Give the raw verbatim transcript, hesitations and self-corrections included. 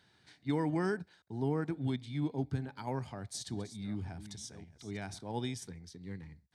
Your word, Lord, would you open our hearts to what you have to say? We ask all these things in your name.